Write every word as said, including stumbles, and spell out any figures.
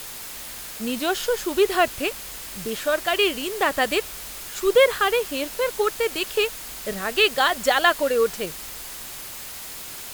নিজস্ব সুবিধার্থে বেসরকারি ঋণদাতাদের সুদের হারে হেরফের করতে দেখে রাগে গা জ্বালা করে ওঠে।